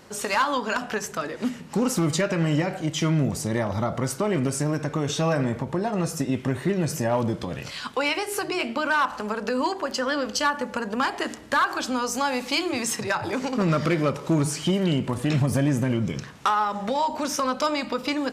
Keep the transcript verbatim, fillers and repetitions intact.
серіалу «Гра престолів». Курс вивчатиме, як і чому серіал «Гра престолів» досягли такої шаленої популярності і прихильності аудиторії. Уявіть собі, якби раптом в ер де ге у почали вивчати предмети також на основі фільмів і серіалів. Ну, наприклад, курс хімії по фільму «Залізна людина». Або курс анатомії по фільму